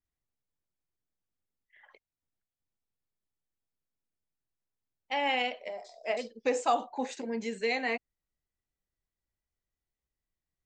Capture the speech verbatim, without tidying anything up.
É, é, é, o pessoal costuma dizer, né?